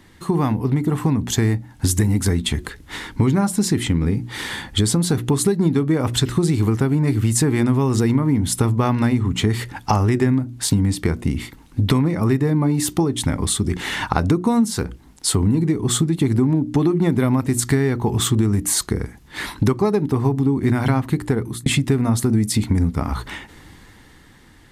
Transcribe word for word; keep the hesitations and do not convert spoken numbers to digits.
Vám od mikrofonu přeje Zdeněk Zajíček. Možná jste si všimli, že jsem se v poslední době a v předchozích Vltavínech více věnoval zajímavým stavbám na jihu Čech a lidem s nimi spjatých. Domy a lidé mají společné osudy a dokonce jsou někdy osudy těch domů podobně dramatické jako osudy lidské. Dokladem toho budou i nahrávky, které uslyšíte v následujících minutách.